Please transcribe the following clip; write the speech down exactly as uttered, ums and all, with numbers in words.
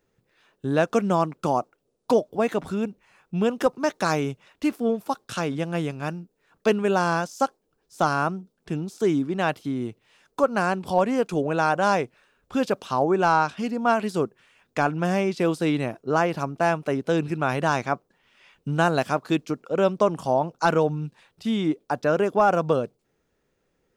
แล้วก็นอนกอดกกไว้กับพื้นเหมือนกับแม่ไก่ที่ฟูมฟักไข่ยังไงอย่างนั้นเป็นเวลาสัก สามถึงสี่ วินาทีก็นานพอที่จะถ่วงเวลาได้เพื่อจะเผาเวลาให้ได้มากที่สุดกันไม่ให้เชลซีเนี่ยไล่ทำแต้มตีตื้นขึ้นมาให้ได้ครับนั่นแหละครับคือจุดเริ่มต้นของอารมณ์ที่อาจจะเรียกว่าระเบิด